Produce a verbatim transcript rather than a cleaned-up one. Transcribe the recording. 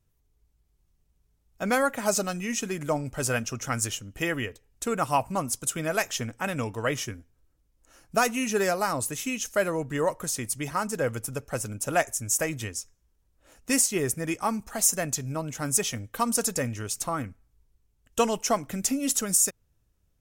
America has an unusually long presidential transition period, two and a half months between election and inauguration. That usually allows the huge federal bureaucracy to be handed over to the president-elect in stages. This year's nearly unprecedented non-transition comes at a dangerous time. Donald Trump continues to insist